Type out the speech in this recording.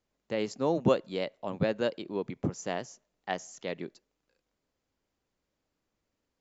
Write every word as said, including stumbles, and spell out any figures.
There is no word yet on whether it will be processed as scheduled